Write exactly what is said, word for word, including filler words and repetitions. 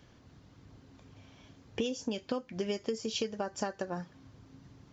песни топ две тысячи двадцатого